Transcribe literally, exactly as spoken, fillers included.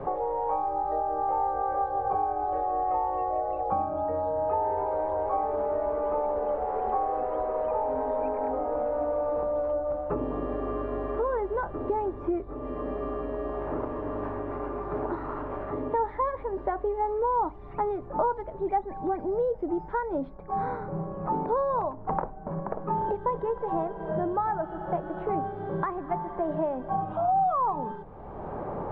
Even more, and it's all because he doesn't want me to be punished. Paul! If I go to him, Mama will suspect the truth. I had better stay here. Paul!